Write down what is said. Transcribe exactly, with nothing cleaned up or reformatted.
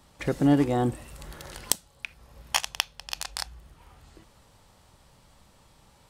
Tripping it again.